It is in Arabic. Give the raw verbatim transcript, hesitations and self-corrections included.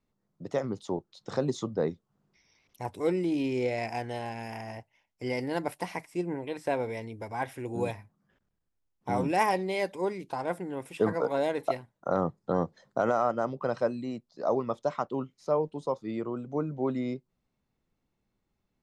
بتعمل صوت، تخلي الصوت ده ايه؟ هتقول لي انا لان انا بفتحها كتير من غير سبب، يعني ببقى عارف اللي مم. جواها. هقول مم. لها ان هي تقول لي تعرفني ان مفيش حاجه اتغيرت يعني. اه اه انا انا ممكن اخلي اول ما افتحها تقول صوت صفير البلبلي.